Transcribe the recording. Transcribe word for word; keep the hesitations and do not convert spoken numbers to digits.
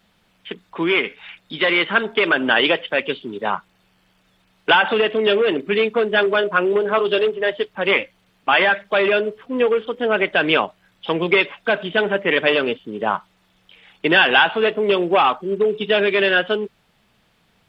십구 일 이 자리에서 함께 만나 이같이 밝혔습니다. 라소 대통령은 블링컨 장관 방문 하루 전인 지난 십팔 일 마약 관련 폭력을 소탕하겠다며 전국의 국가 비상사태를 발령했습니다. 이날 라소 대통령과 공동 기자회견에 나선